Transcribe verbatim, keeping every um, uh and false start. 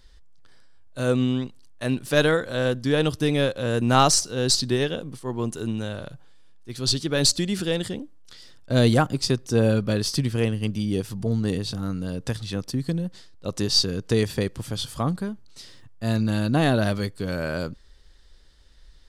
Um, en verder, uh, doe jij nog dingen uh, naast uh, studeren? Bijvoorbeeld, een, uh, ik wil, zit je bij een studievereniging? Uh, ja, ik zit uh, bij de studievereniging die uh, verbonden is aan uh, technische natuurkunde. Dat is uh, T F V Professor Franke. En uh, nou ja, daar heb ik... Uh,